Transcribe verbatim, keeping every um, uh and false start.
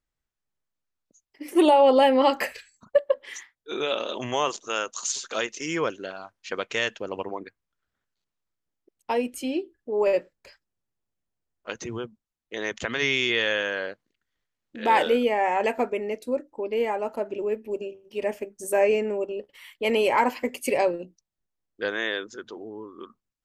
لا والله ما هاكر. آه، امال تخصصك اي تي ولا شبكات ولا برمجه؟ اي تي ويب. اي تي ويب. يعني بتعملي آه، بقى آه، ليا علاقة بالنتورك وليا علاقة بالويب والجرافيك ديزاين وال... يعني اعرف حاجات كتير قوي. يعني